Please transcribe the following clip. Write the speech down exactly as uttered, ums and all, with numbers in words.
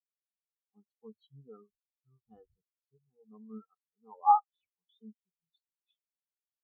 Sportino, who has extremely number of interlocks from safety boosters.